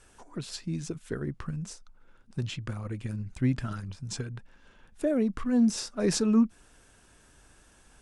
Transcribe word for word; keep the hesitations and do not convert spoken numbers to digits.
Of course, he's a fairy prince." Then she bowed again three times and said, "Fairy prince, I salute."